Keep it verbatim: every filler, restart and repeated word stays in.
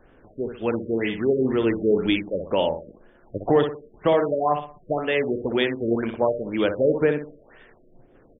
just what has been a really, really good week of golf. Of course, started off Sunday with the win for Wyndham Clark in the U S Open.